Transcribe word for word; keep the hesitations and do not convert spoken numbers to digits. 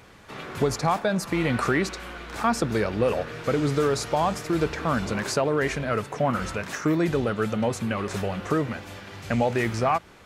Was top-end speed increased? Possibly a little, but it was the response through the turns and acceleration out of corners that truly delivered the most noticeable improvement. And while the exhaust